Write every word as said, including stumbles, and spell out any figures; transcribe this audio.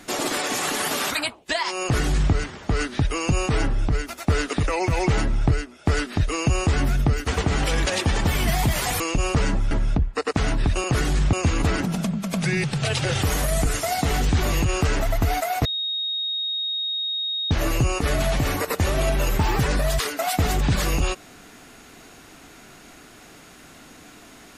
Bring it back.